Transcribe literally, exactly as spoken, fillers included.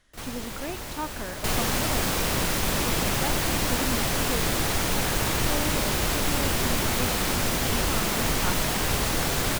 He was a great talker upon little things, especially sitting next to his full of trivial conversation and harmless gossip.